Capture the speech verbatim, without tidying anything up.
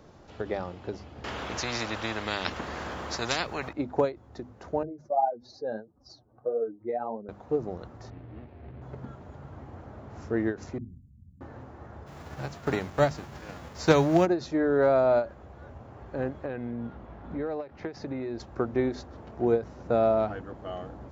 per gallon, because it's easy to do the math. So that would equate to twenty-five cents per gallon equivalent for your fuel. That's pretty impressive. Yeah. So what is your, uh, and, and your electricity is produced with uh, hydropower.